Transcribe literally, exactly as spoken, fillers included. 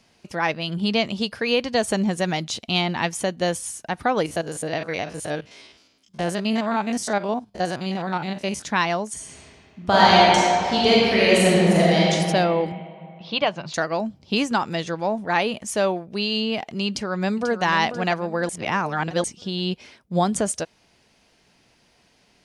thriving. He didn't, he created us in his image. And I've said this, I've probably said this at every episode. Doesn't mean that we're not going to struggle. Doesn't mean that we're not going to face trials. But he did create us in his image. So he doesn't struggle. He's not miserable, right? So we need to remember, to remember that whenever that we're yeah, around a he wants us to